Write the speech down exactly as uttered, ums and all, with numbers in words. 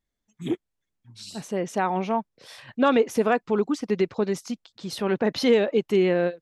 Ah c'est c'est arrangeant. Non, mais c'est vrai que pour le coup, c'était des pronostics qui sur le papier, heu, étaient, heu